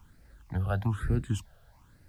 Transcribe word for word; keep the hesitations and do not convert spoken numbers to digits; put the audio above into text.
Le radeau flotte jusqu'au